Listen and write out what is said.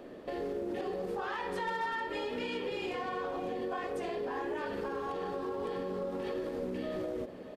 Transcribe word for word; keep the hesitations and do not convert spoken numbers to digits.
Fuata Biblia upate baraka.